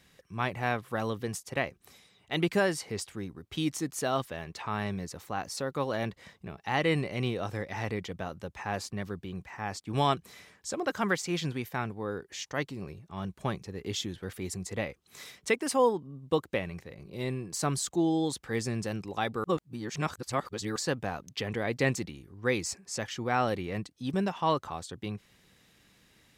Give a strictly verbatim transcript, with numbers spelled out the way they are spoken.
might have relevance today. And because history repeats itself and time is a flat circle, and, you know, add in any other adage about the past never being past you want, some of the conversations we found were strikingly on point to the issues we're facing today. Take this whole book banning thing. In some schools, prisons, and libraries, about gender identity, race, sexuality, and even the Holocaust are being